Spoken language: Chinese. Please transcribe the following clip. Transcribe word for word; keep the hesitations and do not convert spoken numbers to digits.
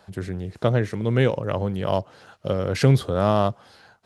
就是你刚开始什么都没有，然后你要呃生存啊，